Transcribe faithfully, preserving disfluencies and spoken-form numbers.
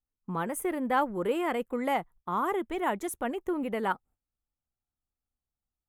மனசு இருந்தா ஒரே அறைக்குள்ள ஆறு பேர் அட்ஜஸ்ட் பண்ணி தூங்கிடலாம்.